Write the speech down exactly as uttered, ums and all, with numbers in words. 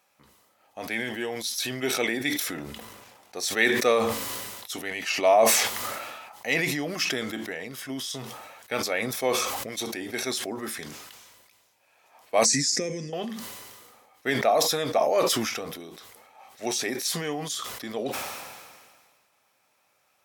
an denen wir uns ziemlich erledigt fühlen. Das Wetter, zu wenig Schlaf, einige Umstände beeinflussen ganz einfach unser tägliches Wohlbefinden. Was ist aber nun, wenn das zu einem Dauerzustand wird? Wo setzen wir uns die Not?